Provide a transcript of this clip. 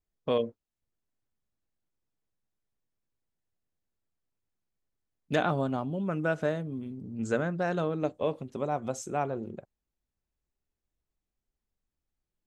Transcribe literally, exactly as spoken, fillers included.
اه. لا هو انا عموما بقى فاهم من زمان بقى، لو اقول لك اه كنت بلعب بس ده على ال...